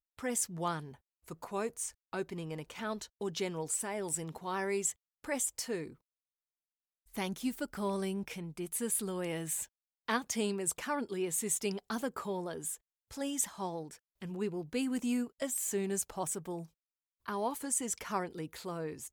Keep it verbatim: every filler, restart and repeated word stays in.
press one. For quotes, opening an account or general sales inquiries, press two. Thank you for calling Konditsis Lawyers. Our team is currently assisting other callers. Please hold and we will be with you as soon as possible. Our office is currently closed.